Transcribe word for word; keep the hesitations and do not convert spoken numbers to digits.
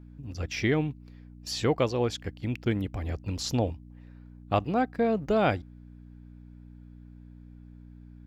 Зачем? Все казалось каким-то непонятным сном. Однако, да,